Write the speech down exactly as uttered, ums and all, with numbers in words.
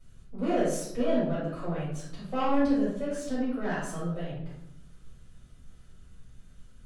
Whiz spin went the coins, to fall into the thick stubby grass on the bank.